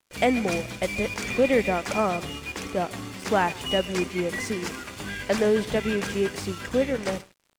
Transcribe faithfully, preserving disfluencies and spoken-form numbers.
and more at twitter.com slash WGXC. And those W G X C Twitter